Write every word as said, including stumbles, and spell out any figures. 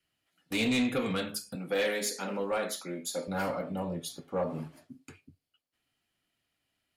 The Indian government and various animal rights groups have now acknowledged the problem.